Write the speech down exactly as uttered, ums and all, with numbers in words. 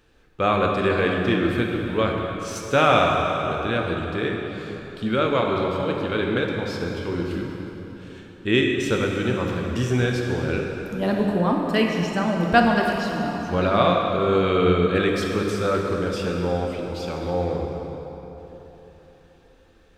par la télé-réalité, le fait de vouloir être star de la télé-réalité, qui va avoir deux enfants et qui va les mettre en scène sur YouTube. Et ça va devenir un vrai business pour elle. Il y en a beaucoup, hein. Ça existe, hein. On n'est pas dans la fiction. Voilà, euh, elle exploite ça commercialement, financièrement.